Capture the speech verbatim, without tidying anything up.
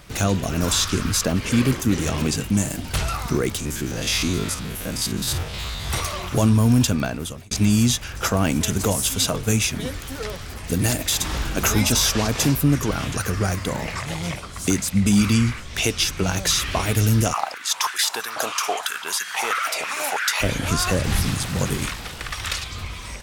Albino skin stampeded through the armies of men, breaking through their shields and defenses. One moment, a man was on his knees, crying to the gods for salvation. The next, a creature swiped him from the ground like a ragdoll. Its beady, pitch-black, spiderling eyes twisted and contorted as it peered at him before tearing his head from his body.